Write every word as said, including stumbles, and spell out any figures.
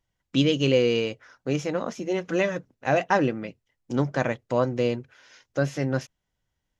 Pide que le... O dice, no, si tienen problemas, a ver, háblenme. Nunca responden. Entonces, no sé.